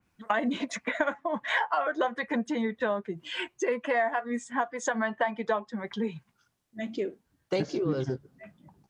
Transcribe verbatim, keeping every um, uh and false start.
I need to go. I would love to continue talking. Take care. Happy, happy summer, and thank you, Doctor McLean. Thank you. Thank you, Liz.